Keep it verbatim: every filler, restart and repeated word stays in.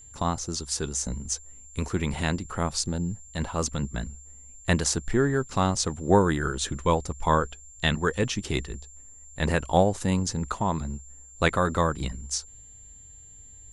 classes of citizens, including handicraftsmen and husbandmen, and a superior class of warriors who dwelt apart and were educated, and had all things in common, like our guardians.